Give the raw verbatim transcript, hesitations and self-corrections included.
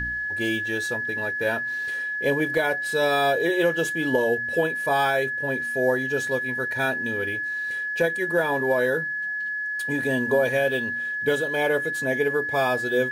gauges, something like that. And we've got, uh, it, it'll just be low, zero point five, zero point four. You're just looking for continuity. Check your ground wire. You can go ahead and, it doesn't matter if it's negative or positive.